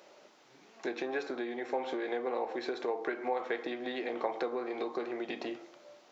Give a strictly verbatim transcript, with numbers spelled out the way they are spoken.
The changes to the uniforms will enable our officers to operate more effectively and comfortable in local humidity.